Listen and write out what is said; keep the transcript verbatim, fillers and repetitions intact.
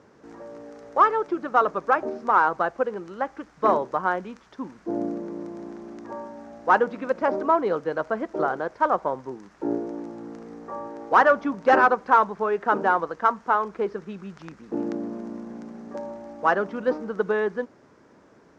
Why don't you develop a bright smile by putting an electric bulb behind each tooth? Why don't you give a testimonial dinner for Hitler in a telephone booth? Why don't you get out of town before you come down with a compound case of heebie-jeebies? Why don't you listen to the birds and...